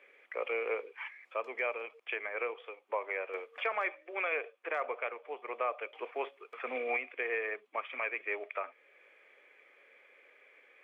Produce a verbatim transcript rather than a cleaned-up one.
care să aduc iar ce mai rău, să bagă iar. Cea mai bună treabă care a fost vreodată a fost să nu intre mașini mai vechi de opt ani.